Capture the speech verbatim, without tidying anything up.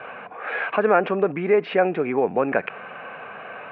하지만 좀 더 미래지향적이고 뭔가